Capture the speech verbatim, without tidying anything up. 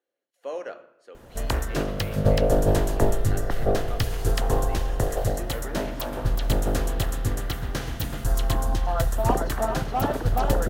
Photo. So P H H.